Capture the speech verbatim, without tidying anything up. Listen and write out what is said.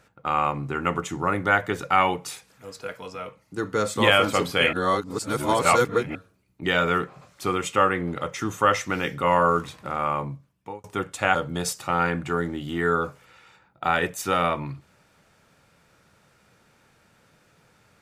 Um, their number two running back is out. Nose tackle is out. Their best yeah, offensive player. Listen, yeah, they're so they're starting a true freshman at guard. Um, both their tackles have missed time during the year. Uh, it's um,